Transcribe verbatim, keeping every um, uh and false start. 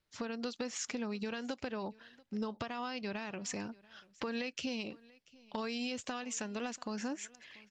Fueron dos veces que lo vi llorando, pero no paraba de llorar. O sea, ponle que hoy estaba listando las cosas